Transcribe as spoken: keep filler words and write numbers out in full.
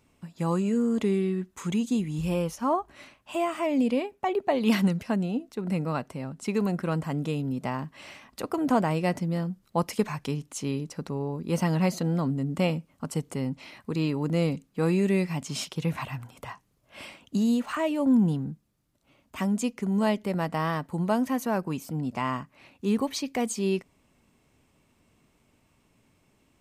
여유를 부리기 위해서 해야 할 일을 빨리빨리 하는 편이 좀 된 것 같아요. 지금은 그런 단계입니다. 조금 더 나이가 들면 어떻게 바뀔지 저도 예상을 할 수는 없는데 어쨌든 우리 오늘 여유를 가지시기를 바랍니다. 이화용님. 당직 근무할 때마다 본방사수하고 있습니다. 일곱 시까지